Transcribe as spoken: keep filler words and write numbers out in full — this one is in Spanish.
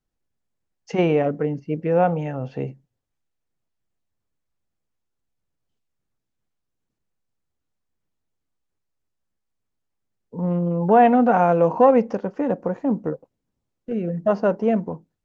Sí, al principio da miedo, sí. Mm, bueno, a los hobbies te refieres, por ejemplo. Sí, un pasatiempo.